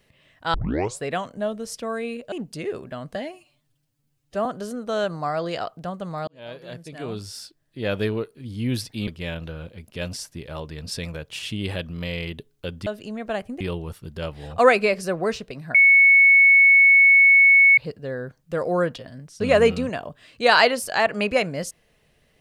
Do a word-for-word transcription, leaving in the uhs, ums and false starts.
Um, they don't know the story. They do, don't they? Don't doesn't the Marley don't the Marley? Yeah, I think know? it was. Yeah, they w- used propaganda against the Eldians, saying that she had made a deal, of Ymir, but I think they... deal with the devil. Oh right, yeah, because they're worshiping her. Hit their their origins. So yeah, mm-hmm. they do know. Yeah, I just I, maybe I missed.